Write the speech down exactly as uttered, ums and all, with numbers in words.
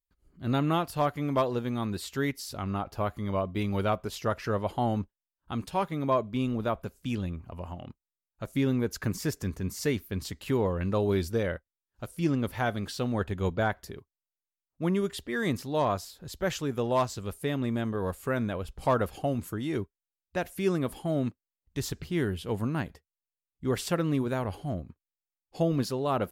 And I'm not talking about living on the streets. I'm not talking about being without the structure of a home. I'm talking about being without the feeling of a home. A feeling that's consistent and safe and secure and always there. A feeling of having somewhere to go back to. When you experience loss, especially the loss of a family member or friend that was part of home for you, that feeling of home disappears overnight. You are suddenly without a home. Home is a lot of